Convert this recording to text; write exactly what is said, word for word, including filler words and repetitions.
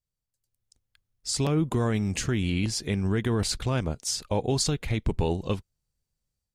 Slow-growing trees in rigorous climates are also capable of